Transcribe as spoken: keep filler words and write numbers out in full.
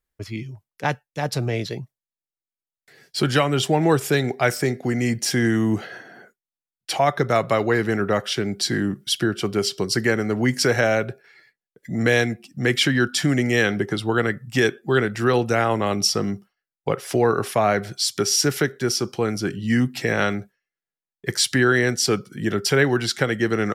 with you. That that's amazing. So, John, there's one more thing I think we need to talk about by way of introduction to spiritual disciplines. Again, in the weeks ahead, men, make sure you're tuning in, because we're going to get, we're going to drill down on some, what, four or five specific disciplines that you can experience. So, you know, today we're just kind of giving an